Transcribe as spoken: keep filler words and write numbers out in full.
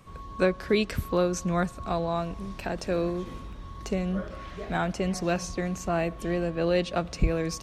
The creek flows north along Catoctin Mountain's western side through the village of Taylorstown.